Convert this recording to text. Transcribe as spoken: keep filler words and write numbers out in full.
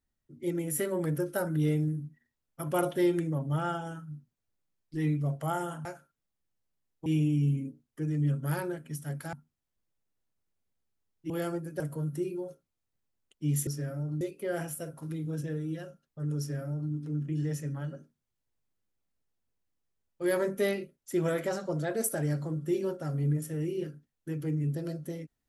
En ese momento también, aparte de mi mamá, de mi papá y pues, de mi hermana que está acá, y obviamente estar contigo. Y si, o sea, sé que vas a estar conmigo ese día, cuando sea un, un fin de semana. Obviamente, si fuera el caso contrario, estaría contigo también ese día, independientemente.